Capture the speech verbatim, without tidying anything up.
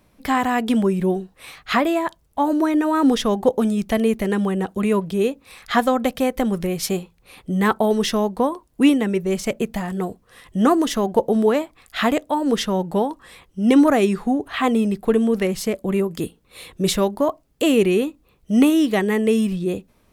ka rangi mũirũ harĩa o mwena wa mũcongo ũnyitanĩte na mwena ũrĩa ũngĩ hathondekete mũthece na o mũcongo wĩna mĩthece ĩtano no mũcongo ũmwe harĩ o mũcongo nĩ mũraihu hanini kũrĩ mũthece ũrĩa ũngĩ. Mĩcongo ĩrĩ nĩ igananĩirie